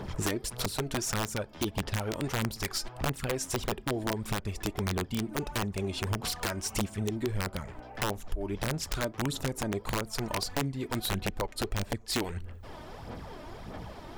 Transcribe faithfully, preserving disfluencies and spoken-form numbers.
selbst zu Synthesizer, E-Gitarre und Drumsticks und fräst sich mit ohrwurmfertig dicken Melodien und eingängigen Hooks ganz tief in den Gehörgang. Auf Polydance treibt Bruce Fett seine Kreuzung aus Indie und Synthie-Pop zur Perfektion.